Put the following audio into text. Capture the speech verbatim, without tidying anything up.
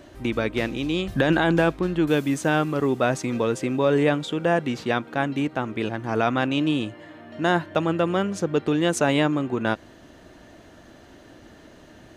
di bagian ini, dan Anda pun juga bisa merubah simbol-simbol yang sudah disiapkan di tampilan halaman ini. Nah teman-teman, sebetulnya saya menggunakan